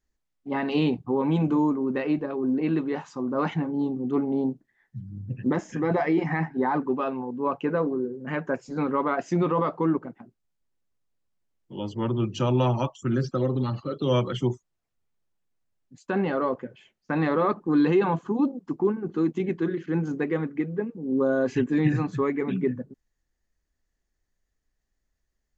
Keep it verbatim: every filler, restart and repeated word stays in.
يعني ايه هو مين دول، وده ايه ده، وايه اللي بيحصل ده، واحنا مين ودول مين. بس بدأ ايه ها يعالجوا بقى الموضوع كده، والنهاية بتاعت السيزون الرابع، السيزون الرابع كله كان حلو. خلاص برضو ان شاء الله هحط في الليسته برضو مع اخواته وهبقى اشوف. مستني اراك يا باشا، مستني اراك، واللي هي المفروض تكون ت- تيجي تقول لي فريندز ده جامد جدا، وستين ريزونز هو جامد جدا.